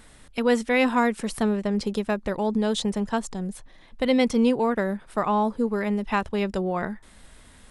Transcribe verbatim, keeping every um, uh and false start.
It was very hard for some of them to give up their old notions and customs, but it meant a new order for all who were in the pathway of the war.